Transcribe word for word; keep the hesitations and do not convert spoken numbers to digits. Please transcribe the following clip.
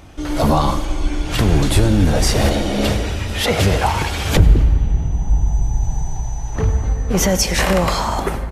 老方，杜鹃的嫌疑谁最大？你在七十六号。